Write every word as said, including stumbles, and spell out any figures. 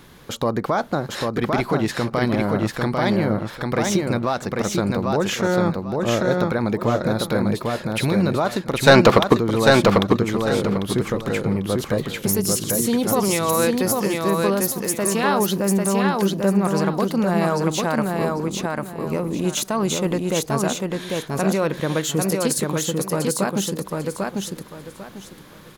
Что адекватно, что адекватно, при переходе из компании, переходе из компанию, в компанию просить на двадцать процентов больше, больше, это прям адекватная это стоимость. Адекватная почему стоимость? Именно двадцать процентов? Откуда процентов? Откуда человек? Цифра, почему не двадцать пять? Кстати, не помню, это, это, это была статья, уже давно, уже давно разработанная у эйч ар. Я ее читала еще лет пять назад. Там делали прям большую статистику, что такое адекватно, что такое адекватно, что такое адекватно, что такое адекватно.